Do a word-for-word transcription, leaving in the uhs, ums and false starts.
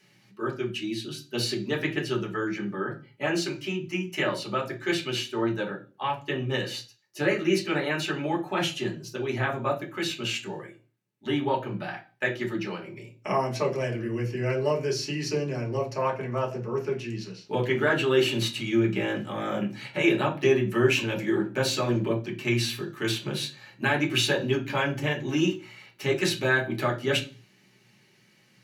birth of Jesus, the significance of the virgin birth, and some key details about the Christmas story that are often missed. Today, Lee's going to answer more questions that we have about the Christmas story. Lee, welcome back. Thank you for joining me. Oh, I'm so glad to be with you. I love this season. I love talking about the birth of Jesus. Well, congratulations to you again on, hey, an updated version of your best-selling book, The Case for Christmas. ninety percent new content. Lee, take us back. We talked yesterday.